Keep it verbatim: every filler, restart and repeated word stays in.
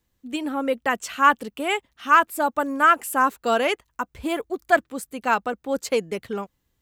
दिन हम एकटा छात्रकेँ हाथसँ अपन नाक साफ करैत आ फेर उत्तर पुस्तिका पर पोंछैत देखलहुँ।